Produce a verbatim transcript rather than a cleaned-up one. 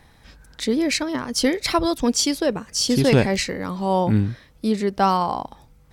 职业生涯其实差不多从七岁吧，七岁开始，然后一直到